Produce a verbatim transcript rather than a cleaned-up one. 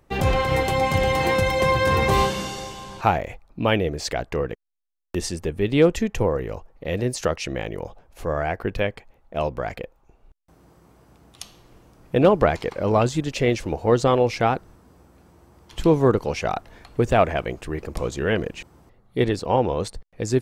Hi, my name is Scott Dordick. This is the video tutorial and instruction manual for our Accratech L-bracket. An L-bracket allows you to change from a horizontal shot to a vertical shot without having to recompose your image. It is almost as if